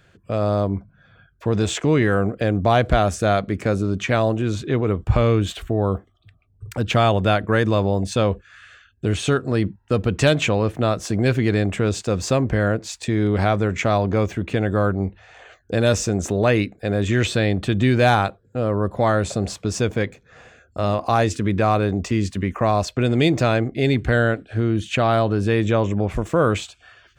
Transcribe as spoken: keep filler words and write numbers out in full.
um, for this school year and, and bypass that because of the challenges it would have posed for a child of that grade level. And so there's certainly the potential, if not significant interest of some parents to have their child go through kindergarten in essence late. And as you're saying, to do that uh, requires some specific uh, I's to be dotted and T's to be crossed. But in the meantime, any parent whose child is age eligible for first